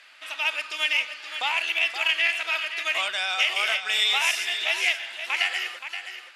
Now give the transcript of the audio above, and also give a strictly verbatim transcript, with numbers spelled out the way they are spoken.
සභාපතිතුමනි පාර්ලිමේන්තුවට නේ සභාපතිතුමනි order order please